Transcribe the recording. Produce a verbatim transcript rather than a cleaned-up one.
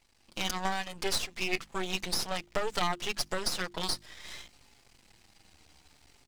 and align and distribute, where you can select both objects, both circles,